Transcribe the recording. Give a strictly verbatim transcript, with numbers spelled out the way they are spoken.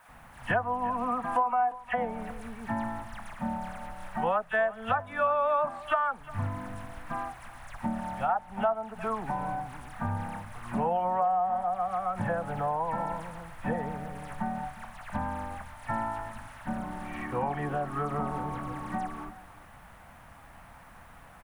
Devil for my taste, but that lucky old son got nothing to do but roll around heaven all day. Show me that river,